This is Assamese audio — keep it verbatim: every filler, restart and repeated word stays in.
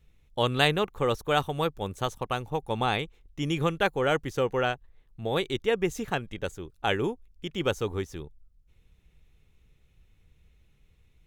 অনলাইনত খৰচ কৰা সময় পঞ্চাছ শতাংশ কমাই তিনি ঘণ্টা কৰাৰ পিছৰ পৰা মই এতিয়া বেছি শান্তিত আছোঁ আৰু ইতিবাচক হৈছোঁ।